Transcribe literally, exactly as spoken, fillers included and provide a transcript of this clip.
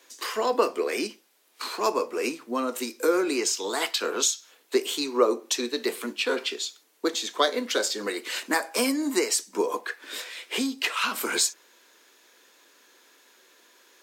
probably, probably one of the earliest letters that he wrote to the different churches, which is quite interesting, really. Now, in this book, he covers